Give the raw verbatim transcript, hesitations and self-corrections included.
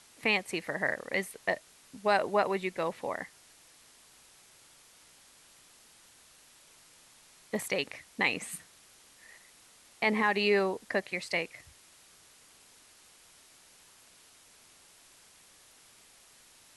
fancy for her? Is uh, what what would you go for? The steak. Nice. And how do you cook your steak?